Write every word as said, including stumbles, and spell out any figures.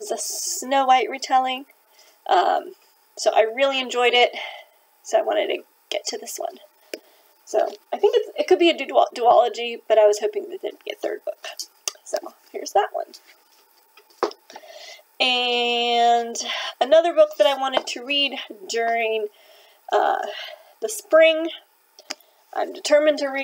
It's a Snow White retelling. Um, so I really enjoyed it. So I wanted to get to this one. So I think it's, it could be a du duology, but I was hoping that there'd be a third book. So here's that one. And another book that I wanted to read during uh, the spring, I'm determined to read